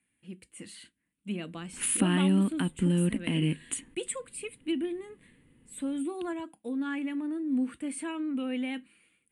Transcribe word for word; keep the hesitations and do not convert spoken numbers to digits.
sahiptir diye başlıyor. File upload edit. Birçok çift birbirinin sözlü olarak onaylamanın muhteşem böyle